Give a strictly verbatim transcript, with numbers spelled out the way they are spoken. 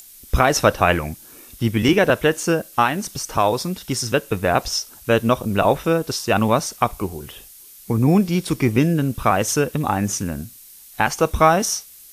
Preisverteilung. Die Beleger der Plätze eins bis tausend dieses Wettbewerbs werden noch im Laufe des Januars abgeholt. Und nun die zu gewinnenden Preise im Einzelnen. Erster Preis